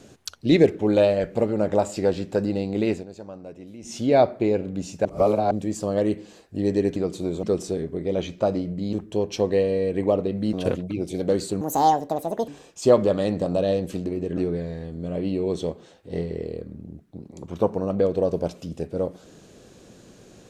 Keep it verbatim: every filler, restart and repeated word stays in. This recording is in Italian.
Liverpool è proprio una classica cittadina inglese, noi siamo andati lì sia per visitare, allora, dal punto di vista magari di vedere Beatles, Beatles, poiché è la città dei Beatles, tutto ciò che riguarda i Beatles, certo. i Beatles, abbiamo visto il museo, tutte queste cose qui, sia ovviamente andare a Anfield e vedere lì che è meraviglioso, e purtroppo non abbiamo trovato partite, però